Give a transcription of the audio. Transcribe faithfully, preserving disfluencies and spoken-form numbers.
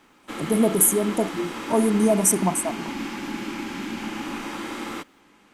porque es lo que siento que hoy en día no sé cómo hacerlo.